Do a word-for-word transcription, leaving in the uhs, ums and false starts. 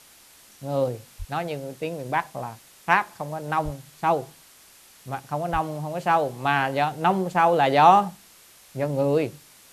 người, nói như tiếng miền Bắc là pháp không có nông sâu, mà không có nông không có sâu, mà do nông sâu là do do người.